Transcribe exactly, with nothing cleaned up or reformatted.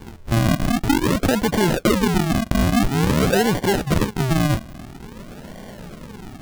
Temperature over the